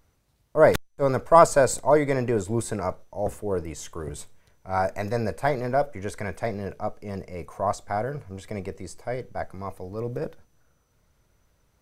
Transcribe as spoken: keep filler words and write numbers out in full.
All right, so in the process, all you're going to do is loosen up all four of these screws. Uh, and then to tighten it up, you're just going to tighten it up in a cross pattern. I'm just going to get these tight, back them off a little bit.